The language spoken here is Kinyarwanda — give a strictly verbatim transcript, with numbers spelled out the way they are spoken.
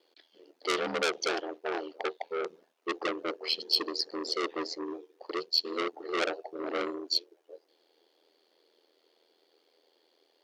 rero murabyarabaye koko bigomba gushyikirizwa inzego zimukurikiye guhera ku murenge.